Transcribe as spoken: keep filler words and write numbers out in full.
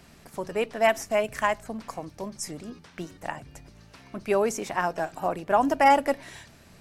von der Wettbewerbsfähigkeit des Kantons Zürich beiträgt. Und bei uns ist auch der Harry Brandenberger,